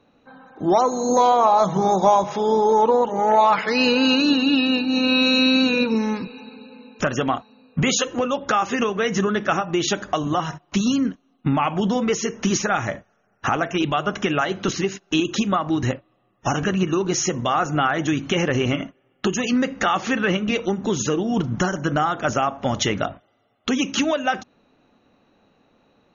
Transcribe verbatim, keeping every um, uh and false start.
والله غفور रहीम। तर्जमा, बेशक वो लोग काफिर हो गए जिन्होंने कहा बेशक अल्लाह तीन माबूदों में से तीसरा है, हालांकि इबादत के लायक तो सिर्फ एक ही माबूद है। और अगर ये लोग इससे बाज ना आए जो ये कह रहे हैं, तो जो इनमें काफिर रहेंगे उनको जरूर दर्दनाक अजाब पहुंचेगा। तो ये क्यों अल्लाह